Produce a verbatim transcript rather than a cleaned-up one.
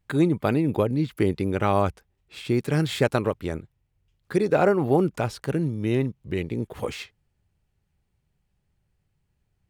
کٕنۍ پنٕنۍ گۄڈنچ پینٹنگ راتھ شیٚیہ تٕرہَن شیتن رۄپین۔ خریدارن ووٚن تس كرٕن میٲنۍ پینٹنگ خۄش۔